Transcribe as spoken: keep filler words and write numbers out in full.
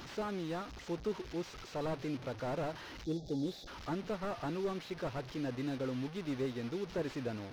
ಇಸ್ಲಾಮಿಯ ಫುತುಹ್ ಉಸ್ ಸಲಾತಿನ್ ಪ್ರಕಾರ ಇಲ್ತುಮಿಶ್ ಅಂತಹ ಆನುವಂಶಿಕ ಹಕ್ಕಿನ ದಿನಗಳು ಮುಗಿದಿವೆ ಎಂದು ಉತ್ತರಿಸಿದನು.